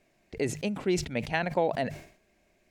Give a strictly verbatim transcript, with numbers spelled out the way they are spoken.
is increased mechanical and